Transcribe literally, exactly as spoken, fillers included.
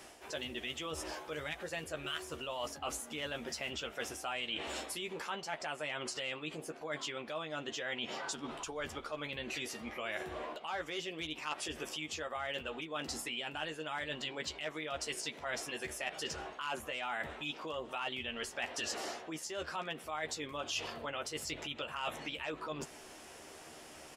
on individuals, but it represents a massive loss of skill and potential for society. So you can contact As I Am today and we can support you in going on the journey to, towards becoming an inclusive employer. Our vision really captures the future of Ireland that we want to see, and that is an Ireland in which every autistic person is accepted as they are, equal, valued and respected. We still comment far too much when autistic people have the outcomes